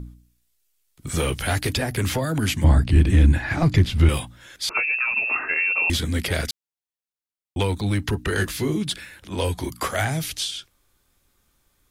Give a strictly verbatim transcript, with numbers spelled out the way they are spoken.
The Packatack Farmers Market in Halkettsville. In the Cats. Locally prepared foods, local crafts.